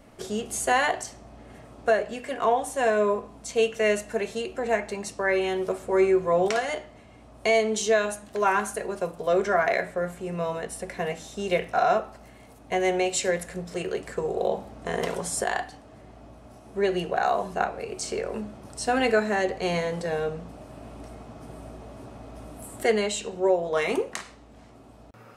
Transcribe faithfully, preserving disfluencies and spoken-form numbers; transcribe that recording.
heat set, but you can also take this, put a heat protecting spray in before you roll it, and just blast it with a blow dryer for a few moments to kind of heat it up, and then make sure it's completely cool, and it will set really well that way too. So I'm going to go ahead and um, finish rolling.